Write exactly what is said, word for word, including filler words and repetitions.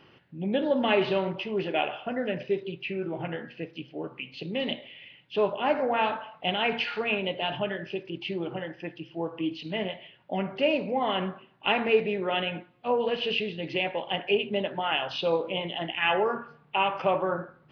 The middle of my zone two is about one fifty-two to one fifty-four beats a minute. So if I go out and I train at that one fifty-two and one fifty-four beats a minute, on day one, I may be running, oh, let's just use an example, an eight minute mile. So in an hour, I'll cover